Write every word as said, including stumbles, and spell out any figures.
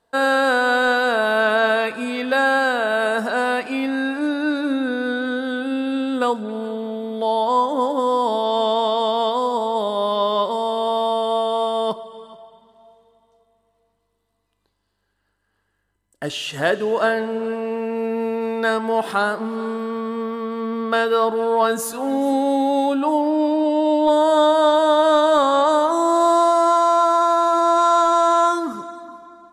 إله إلا الله أشهد أن محمد رسول الله